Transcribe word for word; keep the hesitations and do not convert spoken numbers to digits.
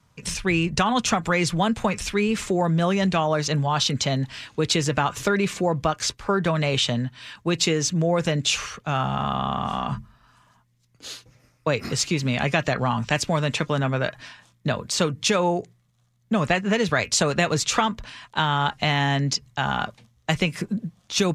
Three, Donald Trump raised one point three four million dollars in Washington, which is about thirty-four bucks per donation, which is more than. Tr- uh, wait, excuse me, I got that wrong. That's more than triple the number that. No, so Joe. No, that that is right. So that was Trump, uh, and uh, I think Joe